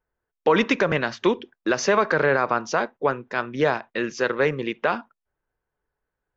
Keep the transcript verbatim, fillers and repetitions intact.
Políticament astut, la seva carrera avançà quan canvià el servei militar.